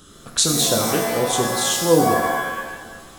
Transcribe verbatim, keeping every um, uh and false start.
Accent sounded also the slower